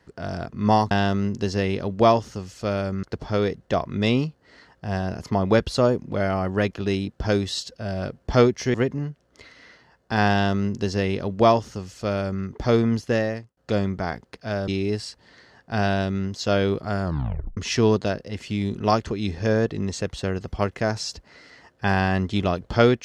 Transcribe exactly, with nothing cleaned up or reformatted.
uh, mark. Um, there's a, a wealth of um, the poet dot me. Uh, that's my website where I regularly post uh, poetry written. Um, there's a, a wealth of um, poems there going back uh, years. Um, so um, I'm sure that if you liked what you heard in this episode of the podcast and you like poetry,